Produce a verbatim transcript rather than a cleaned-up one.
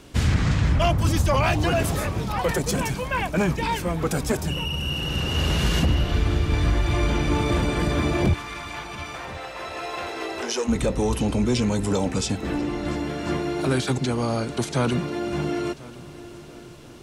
En position. Batachat. Anan. Batachat. Plusieurs de mes caporaux sont tombés, j'aimerais que vous la remplaciez. Allah Java Doftadum.